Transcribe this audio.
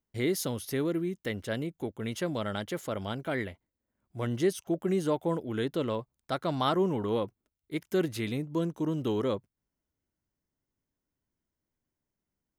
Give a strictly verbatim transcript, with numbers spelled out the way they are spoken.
हे संस्थेवरवीं तेंच्यांनी कोंकणीच्या मरणाचें फर्मान काडलें. म्हणजेच कोंकणी जो कोण उलयतलो, ताका मारून उडोवप, एक तर जेलींत बंद करून दवरप